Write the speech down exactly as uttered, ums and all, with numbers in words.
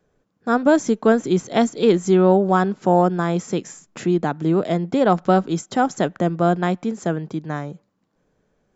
number sequence is S eight zero one four nine six three W and date of birth is twelve September nineteen seventy nine